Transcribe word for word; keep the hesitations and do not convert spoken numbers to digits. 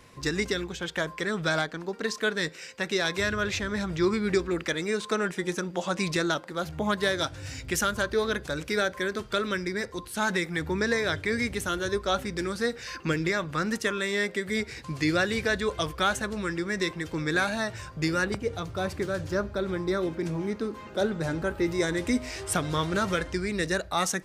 जल्दी चैनल को सब्सक्राइब करें और बेल आइकन को प्रेस कर दें ताकि आगे आने वाले समय में हम जो भी वीडियो अपलोड करेंगे उसका नोटिफिकेशन बहुत ही जल्द आपके पास पहुंच जाएगा। किसान साथियों, अगर कल की बात करें तो कल मंडी में उत्साह देखने को मिलेगा, क्योंकि किसान साथियों काफ़ी दिनों से मंडियाँ बंद चल रही हैं, क्योंकि दिवाली का जो अवकाश है वो मंडियों में देखने को मिला है। दिवाली के अवकाश के बाद जब कल मंडियाँ ओपन होंगी तो कल भयंकर तेजी आने की संभावना बढ़ती हुई नजर आ सकती है।